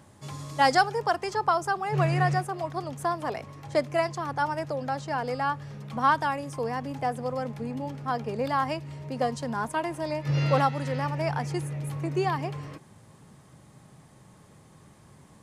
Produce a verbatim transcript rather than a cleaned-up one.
राज्यामध्ये परतीच्या पावसामुळे बळीराजाचं मोठं नुकसान झालंय। शेतकऱ्यांच्या हातामध्ये तोंडाशी आलेला भात आणि सोयाबीन त्याचबरोबर भुईमूग हा गेलेला आहे। पिकांचे नासाडे झाले। कोल्हापूर जिल्ह्यामध्ये अशीच स्थिती आहे।